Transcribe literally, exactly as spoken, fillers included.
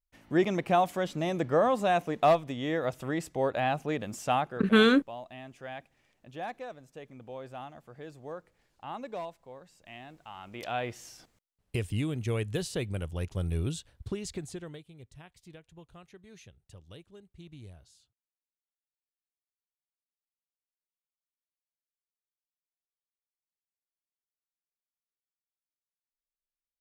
Regan McElfresh named the Girls Athlete of the Year, a three-sport athlete in soccer, mm-hmm. basketball, and track. And Jack Evans taking the boys' honor for his work on the golf course and on the ice. If you enjoyed this segment of Lakeland News, please consider making a tax-deductible contribution to Lakeland P B S.